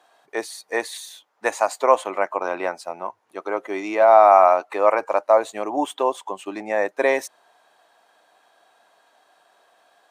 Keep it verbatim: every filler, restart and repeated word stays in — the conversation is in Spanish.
es, es desastroso el récord de Alianza, ¿no? Yo creo que hoy día quedó retratado el señor Bustos con su línea de tres.